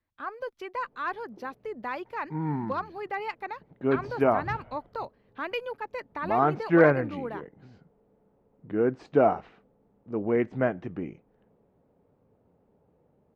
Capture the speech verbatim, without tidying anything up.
ᱟᱢ ᱫᱚ ᱪᱮᱫᱟᱜ ᱟᱨᱦᱚᱸ ᱡᱟᱹᱥᱛᱤ ᱫᱟᱭᱤᱠᱟᱱ ᱵᱟᱢ ᱦᱩᱭ ᱫᱟᱲᱮᱭᱟᱜ ᱠᱟᱱᱟ? ᱟᱢ ᱫᱚ ᱥᱟᱱᱟᱢ ᱚᱠᱛᱚ ᱦᱟᱺᱰᱤ ᱧᱩ ᱠᱟᱛᱮ ᱛᱟᱞᱟ ᱧᱤᱫᱟᱹ ᱚᱲᱟᱜ ᱮᱢ ᱨᱩᱣᱟᱹᱲᱟ᱾ Good stuff. The way it's meant to be.